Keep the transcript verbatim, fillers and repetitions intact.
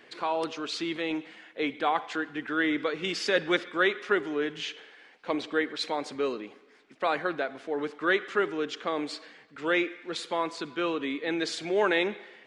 college receiving a doctorate degree, but he said, with great privilege comes great responsibility. You've probably heard that before. With great privilege comes great responsibility. And this morning,